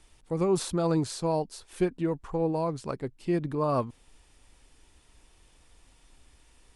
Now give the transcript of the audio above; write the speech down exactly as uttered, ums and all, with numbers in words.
For those smelling salts fit your prologues like a kid glove.